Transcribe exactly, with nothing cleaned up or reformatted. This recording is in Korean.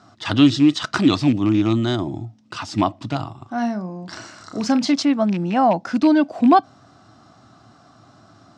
자존심이 착한 여성분을 잃었네요. 가슴 아프다. 아유. 오삼칠칠 번님이요. 그 돈을 고맙